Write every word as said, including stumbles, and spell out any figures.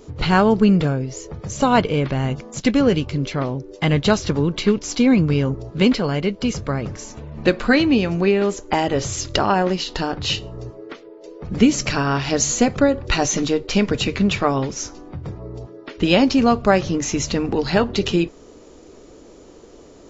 power windows, side airbag, stability control, an adjustable tilt steering wheel, ventilated disc brakes. The premium wheels add a stylish touch. This car has separate passenger temperature controls. The anti-lock braking system will help to keep